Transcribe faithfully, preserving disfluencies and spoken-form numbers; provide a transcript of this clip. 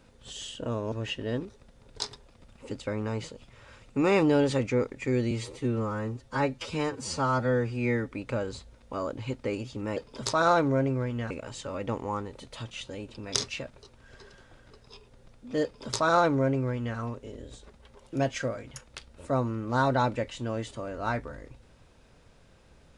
So, push it in. It fits very nicely. You may have noticed I drew, drew these two lines. I can't solder here because, well, it hit the eighteen meg. The file I'm running right now, so I don't want it to touch the eighteen meg chip. The, the file I'm running right now is Metroid from Loud Objects Noise Toy Library.